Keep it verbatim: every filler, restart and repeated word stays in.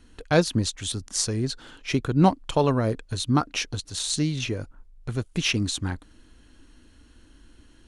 As mistress of the seas, she could not tolerate as much as the seizure of a fishing smack.